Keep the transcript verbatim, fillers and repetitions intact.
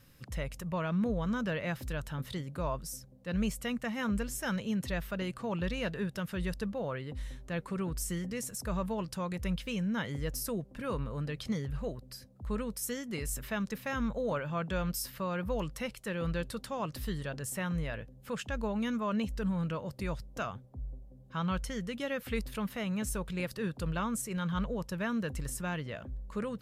Täckt bara månader efter att han frigavs. Den misstänkta händelsen inträffade i Kållered utanför Göteborg, där Koroutsidis ska ha våldtagit en kvinna i ett soprum under knivhot. Koroutsidis, femtiofem år, har dömts för våldtäkter under totalt fyra decennier. Första gången var nittonhundraåttioåtta. Han har tidigare flytt från fängelse och levt utomlands innan han återvände till Sverige. Korout